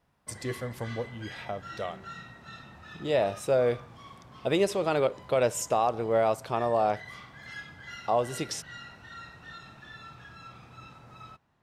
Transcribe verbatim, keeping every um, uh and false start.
It's different from what you have done. Yeah, so I think that's what kind of got, got us started, where I was kind of like, I was just ex-